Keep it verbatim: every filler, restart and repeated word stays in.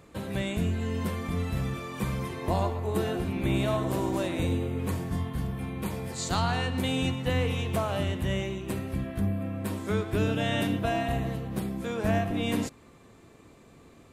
Me, walk with me all the way, beside me day by day, through good and bad, through happy and